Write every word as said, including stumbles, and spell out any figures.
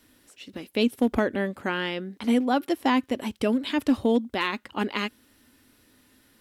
She's my faithful partner in crime. And I love the fact that I don't have to hold back on act.